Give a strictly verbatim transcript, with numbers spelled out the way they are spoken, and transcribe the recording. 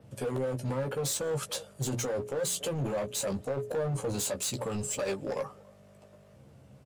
They were at Microsoft, the troll paused and grabbed some popcorn for the subsequent flavor.